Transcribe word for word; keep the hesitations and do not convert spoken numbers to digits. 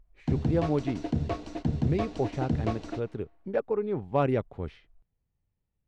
شُکریہ موجی، مےٚ یہِ پۄشاک اننہٕ خٲطرٕ، مےٚ کوٚرُن یہِ واریاہ خۄش۔